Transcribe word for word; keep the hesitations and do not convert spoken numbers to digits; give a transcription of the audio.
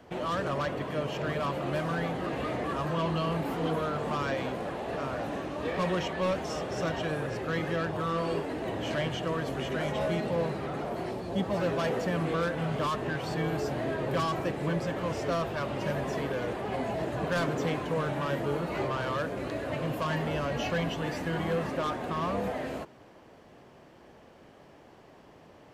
Art, I like to go straight off of memory. I'm well known for my uh, published books such as Graveyard Girl, Strange Stories for Strange People. People that like Tim Burton, Doctor Seuss, gothic, whimsical stuff have a tendency to gravitate toward my booth and my art. You can find me on strangely studios dot com.